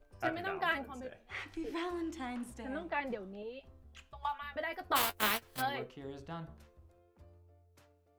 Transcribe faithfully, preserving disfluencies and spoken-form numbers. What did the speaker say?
ฉันไม่ต้องการความเป็น Happy Valentine's Day ฉันต้องการเดี๋ยวนี้ตัวมาไม่ได้ก็ต่อสายเลย Work here is done